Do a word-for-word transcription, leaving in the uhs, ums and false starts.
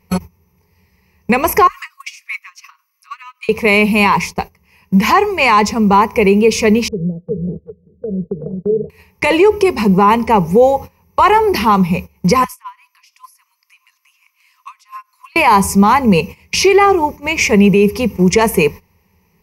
नमस्कार, मैं हूं श्वेता झा और आप देख रहे हैं आज तक। धर्म में आज हम बात करेंगे शनि शिवरात्रि। कलयुग के भगवान का वो परम धाम है जहाँ सारे कष्टों से मुक्ति मिलती है और जहाँ खुले आसमान में शिला रूप में शनिदेव की पूजा से